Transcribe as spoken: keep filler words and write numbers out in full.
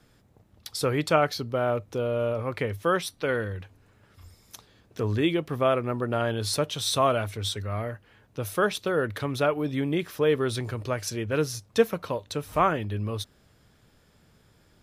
So he talks about, uh, okay, first third. The Liga Privada number nine is such a sought-after cigar. The first third comes out with unique flavors and complexity that is difficult to find in most.